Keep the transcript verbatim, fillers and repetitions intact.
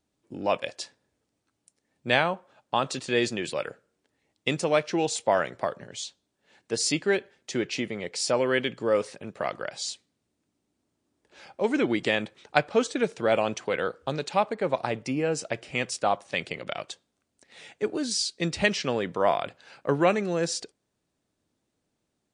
Love it. Now, on to today's newsletter. Intellectual Sparring Partners. The secret to achieving accelerated growth and progress. Over the weekend, I posted a thread on Twitter on the topic of ideas I can't stop thinking about. It was intentionally broad, a running list